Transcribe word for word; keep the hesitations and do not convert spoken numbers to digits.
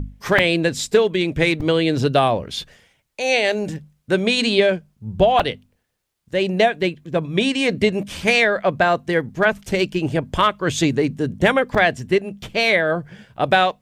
crane that's still being paid millions of dollars. And the media bought it. They ne- they the media didn't care about their breathtaking hypocrisy. They the Democrats didn't care about